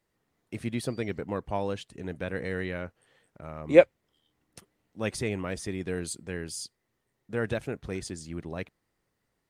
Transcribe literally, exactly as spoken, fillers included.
if you do something a bit more polished in a better area, um, yep. Like say in my city, there's there's there are definite places you would like